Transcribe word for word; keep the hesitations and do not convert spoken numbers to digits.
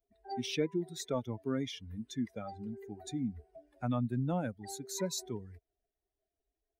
is scheduled to start operation in two thousand fourteen, an undeniable success story.